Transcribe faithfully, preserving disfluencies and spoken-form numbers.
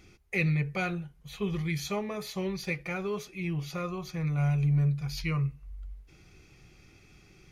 En Nepal, sus rizomas son secados y usados en la alimentación.